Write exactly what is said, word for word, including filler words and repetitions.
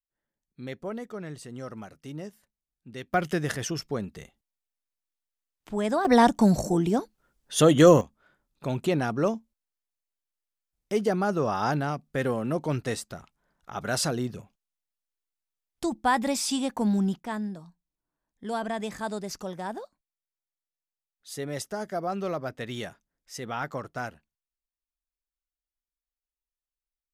Me pone con el señor Martínez, de parte de Jesús Puente. ¿Puedo hablar con Julio? Soy yo. ¿Con quién hablo? He llamado a Ana, pero no contesta. Habrá salido. Tu padre sigue comunicando. ¿Lo habrá dejado descolgado? Se me está acabando la batería. Se va a cortar.